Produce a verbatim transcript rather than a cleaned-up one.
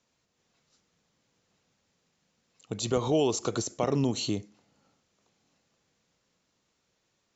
у тебя голос как из порнухи